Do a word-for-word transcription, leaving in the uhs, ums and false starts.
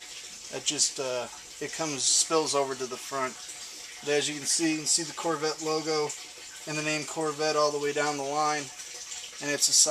It just uh, it comes spills over to the front. But as you can see, you can see the Corvette logo and the name Corvette all the way down the line, and it's a